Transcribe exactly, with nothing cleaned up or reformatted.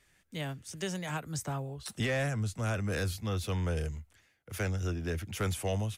Ja, så det er sådan, jeg har det med Star Wars. Ja, men sådan har jeg det med altså sådan noget som, øh, hvad fanden hedder det der film? Transformers.